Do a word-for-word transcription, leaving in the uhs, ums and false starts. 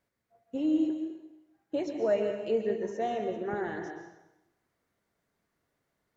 He his way isn't the same as mine.